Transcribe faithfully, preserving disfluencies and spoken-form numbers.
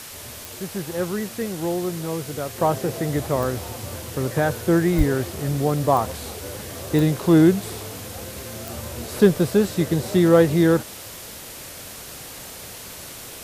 This is everything Roland knows about processing guitars for the past thirty years in one box. It includes synthesis, you can see right here,